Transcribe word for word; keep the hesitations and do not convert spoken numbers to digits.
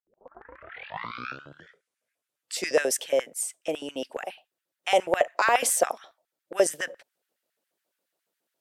to those kids in a unique way. And what I saw was the